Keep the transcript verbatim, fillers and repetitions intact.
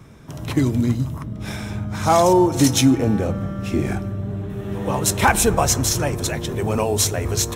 Kill me? How did you end up here? Well, I was captured by some slavers, actually. They weren't all slavers.